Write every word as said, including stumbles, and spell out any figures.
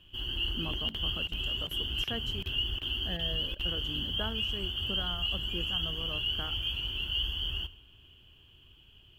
Mogą pochodzić od osób trzecich, rodziny dalszej, która odwiedza noworodka,